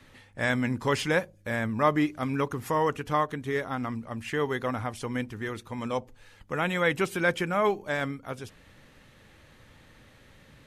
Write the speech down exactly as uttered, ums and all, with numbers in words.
um, in Cushla. Um, Robbie, I'm looking forward to talking to you, and I'm, I'm sure we're going to have some interviews coming up. But anyway, just to let you know, um, as a